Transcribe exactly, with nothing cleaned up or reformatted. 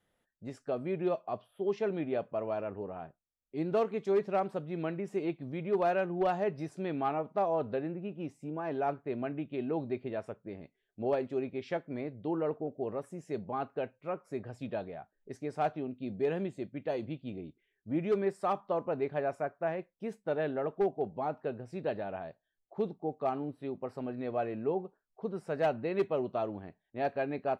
जिसका वीडियो अब social media पर वायरल हो रहा है। इंदौर के चोइथराम सब्जी मंडी से एक वीडियो वायरल हुआ है जिसमें मानवता और दरिंदगी की सीमाएं लांघते मंडी के लोग देखे जा सकते हैं। मोबाइल चोरी के शक में दो लड़कों को रस्सी से बांधकर ट्रक से घसीटा गया। इसके साथ ही उनकी बेरहमी से पिटाई भी की गई। वीडियो में साफ तौर पर देखा जा सकता है किस तरह लड़कों को बांधकर घसीटा जा रहा है। खुद को कानून से ऊपर समझने वाले लोग खुद सजा देने पर उतारू हैं। न्याय करने का